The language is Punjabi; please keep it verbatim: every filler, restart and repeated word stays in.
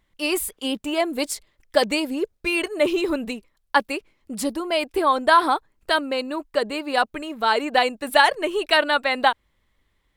ਇਸ ਏ ਟੀ ਐੱਮ ਵਿੱਚ ਕਦੇ ਵੀ ਭੀੜ ਨਹੀਂ ਹੁੰਦੀ ਅਤੇ ਜਦੋਂ ਮੈਂ ਇੱਥੇ ਆਉਂਦਾ ਹਾਂ ਤਾਂ ਮੈਨੂੰ ਕਦੇ ਵੀ ਆਪਣੀ ਵਾਰੀ ਦਾ ਇੰਤਜ਼ਾਰ ਨਹੀਂ ਕਰਨਾ ਪੈਂਦਾ।